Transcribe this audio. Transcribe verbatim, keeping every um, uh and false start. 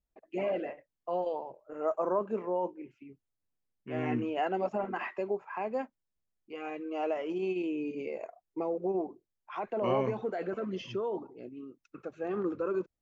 رجاله. اه الر- الراجل راجل فيهم. امم. يعني انا مثلا احتاجه في حاجه، يعني الاقيه موجود، حتى لو هو اه. بياخد اجازه من الشغل. يعني انت فاهم لدرجه